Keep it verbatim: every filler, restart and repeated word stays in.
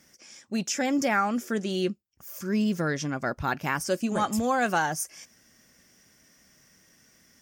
We trimmed down for the free version of our podcast. So if you right. want more of us,